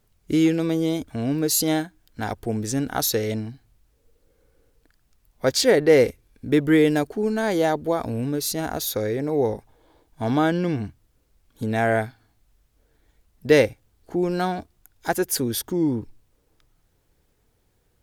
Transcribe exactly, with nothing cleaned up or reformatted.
Eyinom nye nwomasua na apɔwmudzen asɔe no. Wɔkyerɛ dɛ bebree na kuw no ayɛ aboa nwomasua asɔe no wɔ ɔman no mu nyinara. Dɛ kuw no atetew skuul